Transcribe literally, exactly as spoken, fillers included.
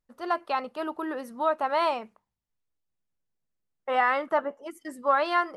قلت لك يعني كيلو كل اسبوع، تمام. يعني انت بتقيس اسبوعيا